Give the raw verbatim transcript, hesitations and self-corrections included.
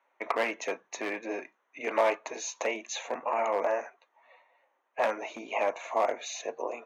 migrated to the United States from Ireland, and he had five siblings.